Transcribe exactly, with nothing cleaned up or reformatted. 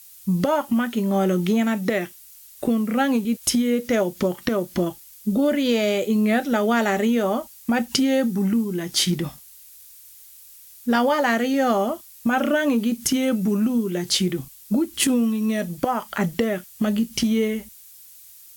bok ma kingolo gin adek kun rangigi tye te opok te opok gurye inget lawal aryo ma tye bulu lacido lawal aryo ma rangigi tye bulu lacido gucung inget bok adek ma gitye